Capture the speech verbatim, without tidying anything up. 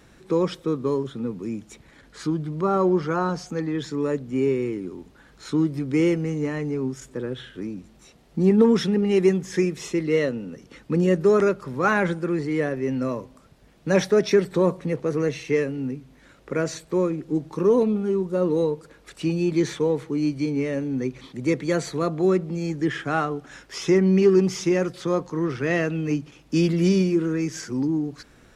То, что должно быть. Судьба ужасна лишь злодею, судьбе меня не устрашить. Не нужны мне венцы вселенной, мне дорог ваш, друзья, венок. На что чертог мне позлощенный? Простой, укромный уголок в тени лесов уединенной, где б я свободнее дышал, всем милым сердцу окруженный и лирой слух